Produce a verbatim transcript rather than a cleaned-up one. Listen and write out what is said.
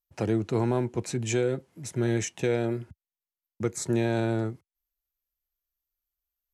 Tady u toho mám pocit, že jsme ještě obecně